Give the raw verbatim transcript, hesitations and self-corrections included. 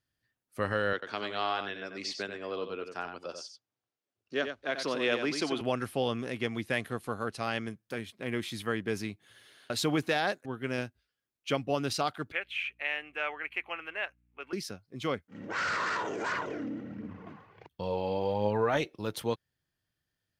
for her coming on and at least spending a little bit of time with us. Yeah, yeah excellent. Yeah, Lisa was wonderful. And again, we thank her for her time. And I, I know she's very busy. Uh, so with that, we're going to jump on the soccer pitch and uh, we're going to kick one in the net with Lisa. Enjoy. All right, let's welcome